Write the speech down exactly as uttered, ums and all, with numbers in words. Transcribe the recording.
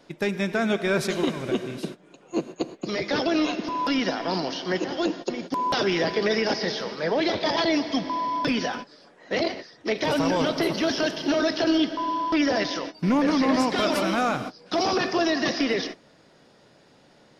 Está intentando quedarse con uno gratis. Me cago en mi vida, vamos. Me cago en mi puta vida que me digas eso. Me voy a cagar en tu vida. ¿Eh? Me cago en... No te, yo eso no lo he hecho en mi vida eso. No, no, no, no, para, para nada. ¿Cómo me puedes decir eso?